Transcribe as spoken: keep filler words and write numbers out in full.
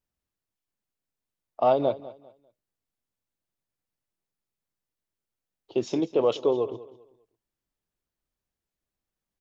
Aynen. Kesinlikle başka olurdu.